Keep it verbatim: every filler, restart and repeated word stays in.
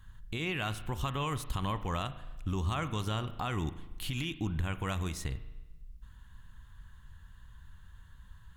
এই ৰাজপ্ৰসাদৰ স্থানৰ পৰা লোহাৰ গজাল আৰু খিলি উদ্ধাৰ কৰা হৈছে।